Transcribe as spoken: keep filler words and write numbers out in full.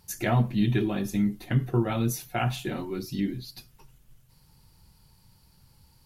Scalp utilizing temporalis fascia was used.